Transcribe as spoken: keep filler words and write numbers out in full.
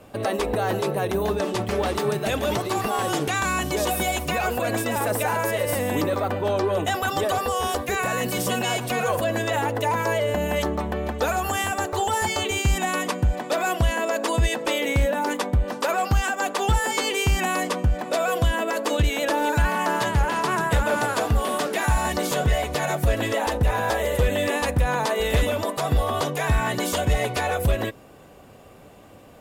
Kanikani kalihobe mutu waliwe that kanikani. Yes, young Rex is a success. We never go wrong. Yes, the talent is natural. Baba mwaba kuwailira, baba mwaba kubipilira, baba mwaba kuwailira, baba mwaba kulira. Emwe mukomoka nishobeka la fweni vyakaye, fweni vyakaye. Emwe mukomoka nishobeka la fweni